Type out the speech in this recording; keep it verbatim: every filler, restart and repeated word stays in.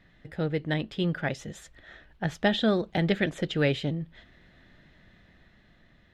The COVID nineteen crisis, a special and different situation